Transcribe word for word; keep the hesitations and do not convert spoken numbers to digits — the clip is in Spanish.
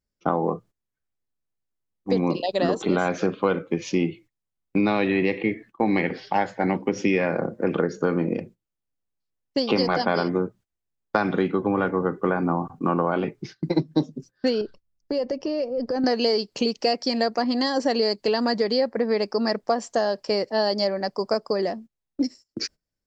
sabor, Pierde como la lo que gracia, la sí. hace fuerte, sí. No, yo diría que comer pasta no cocida el resto de mi vida. Sí, Que yo matar también. algo tan rico como la Coca-Cola, no, no lo vale. Sí. Fíjate que cuando le di clic aquí en la página salió que la mayoría prefiere comer pasta que a dañar una Coca-Cola.